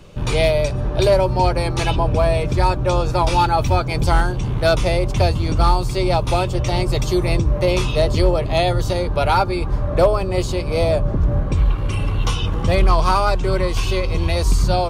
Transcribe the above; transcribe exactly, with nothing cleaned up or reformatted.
Yeah, a little more than minimum wage. Y'all dudes don't wanna fucking turn the page, cause you gon' see a bunch of things that you didn't think that you would ever say. But I be doing this shit, yeah. They know how I do this shit, and it's so